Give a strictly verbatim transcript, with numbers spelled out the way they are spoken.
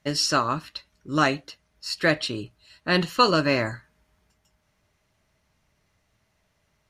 is soft, light, stretchy, and full of air.